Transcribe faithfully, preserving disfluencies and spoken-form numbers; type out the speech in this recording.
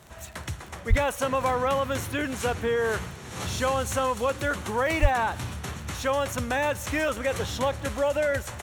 We got some of our relevant students up here showing some of what they're great at, showing some mad skills. We got the Schluchter brothers.